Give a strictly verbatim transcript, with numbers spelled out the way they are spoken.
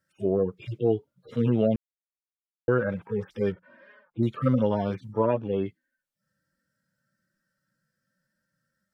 for people who want to, and of course they've decriminalized broadly